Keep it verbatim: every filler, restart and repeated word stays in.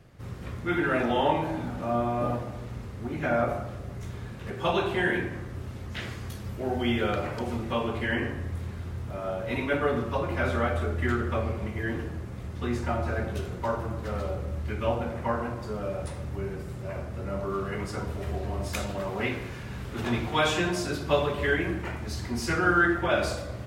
Moving right along, uh, we have a public hearing. Before we uh, open the public hearing, uh, any member of the public has the right to appear at a public hearing. Please contact the department, uh, development department uh, with uh, the number eight one seven, four four one, seven one zero eight. With any questions, this public hearing is to consider a request